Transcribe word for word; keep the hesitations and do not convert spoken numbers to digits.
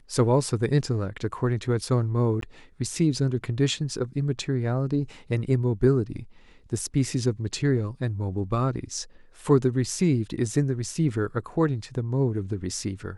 So also the intellect, according to its own mode, receives under conditions of immateriality and immobility the species of material and mobile bodies, for the received is in the receiver according to the mode of the receiver.